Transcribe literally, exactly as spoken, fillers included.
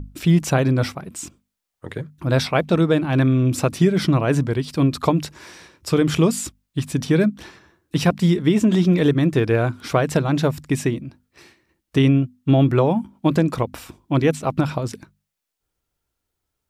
viel Zeit in der Schweiz. Okay. Und er schreibt darüber in einem satirischen Reisebericht und kommt zu dem Schluss, ich zitiere, ich habe die wesentlichen Elemente der Schweizer Landschaft gesehen. Den Mont Blanc und den Kropf. Und jetzt ab nach Hause.